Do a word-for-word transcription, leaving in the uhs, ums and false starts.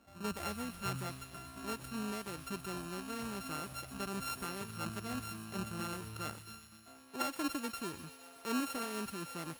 With every project, we're committed to delivering results that inspire confidence and drive growth. Welcome to the team. In this orientation,